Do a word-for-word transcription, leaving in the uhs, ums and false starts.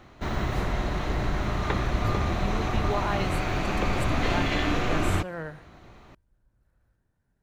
You would be wise to take a step back. Yes, sir.